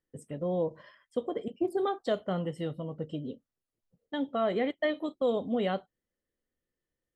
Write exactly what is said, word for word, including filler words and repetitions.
ですけど、そこで行き詰まっちゃったんですよ、その時に。なんか、やりたいこともやっ